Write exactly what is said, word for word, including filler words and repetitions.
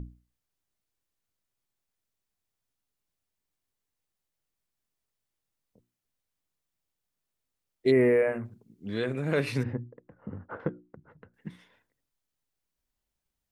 É, verdade, né?